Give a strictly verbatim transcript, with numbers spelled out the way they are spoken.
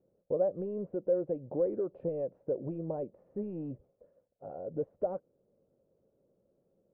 Well, that means that there's a greater chance that we might see uh, the stock